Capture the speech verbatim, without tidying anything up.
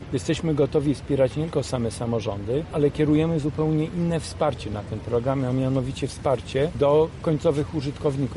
Jesteśmy gotowi wspierać nie tylko same samorządy, ale kierujemy zupełnie inne wsparcie na ten program, a mianowicie wsparcie do końcowych użytkowników.